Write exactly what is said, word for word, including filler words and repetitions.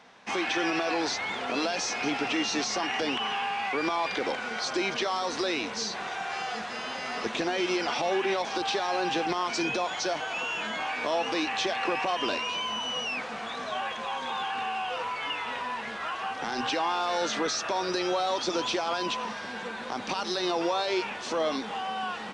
Feature in the medals unless he produces something remarkable. Steve Giles leads. The Canadian holding off the challenge of Martin Doctor of the Czech Republic. And Giles responding well to the challenge and paddling away from